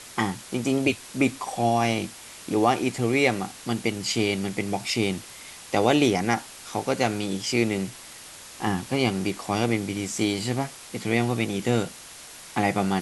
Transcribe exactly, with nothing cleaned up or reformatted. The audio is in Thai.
อ่ะจริงๆบิตบิตคอยหรือว่าอีเธเรียมอ่ะมันเป็นเชนมันเป็นบล็อกเชนแต่ว่าเหรียญอ่ะเขาก็จะมีอีกชื่อหนึ่งอ่าก็อย่างบิตคอยก็เป็น บี ที ซี ใช่ปะอีเธเรียมก็เป็นอีเธอร์อะไรประมาณ